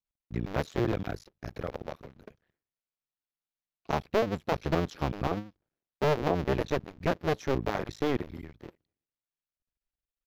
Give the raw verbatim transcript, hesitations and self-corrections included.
Dinməz söyləməz ətrafa baxırdı. Avtobus Bakıdan çıxandan oğlan beləcə diqqətlə çöl bayırı seyr eləyirdi.